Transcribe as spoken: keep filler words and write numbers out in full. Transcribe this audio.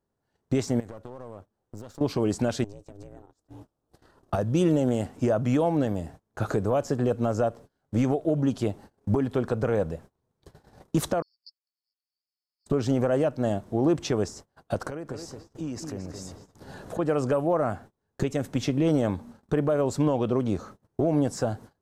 песнями которого заслушивались наши дети в девяностые. Обильными и объемными, как и двадцать лет назад, в его облике были только дреды. И второе, столь же невероятная улыбчивость, открытость и искренность. В ходе разговора к этим впечатлениям прибавилось много других. Умница,